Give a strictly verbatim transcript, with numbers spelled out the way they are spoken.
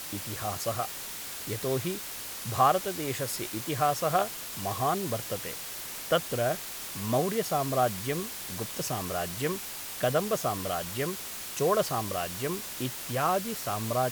इतिहासः, यतोहि भारतदेशस्य इतिहासः महान् वर्तते। तत्र मौर्यसाम्राज्यं, गुप्तसाम्राज्यं, कदम्बसाम्राज्यं, चोळसाम्राज्यम् इत्यादि साम्राज्यानि